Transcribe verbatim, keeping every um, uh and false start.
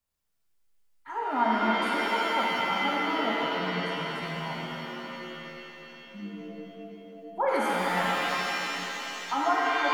多分あれ、なんかそれがなかったら当たる前だったと思うんですけど、それが。うん。すごいですよね。あまりにも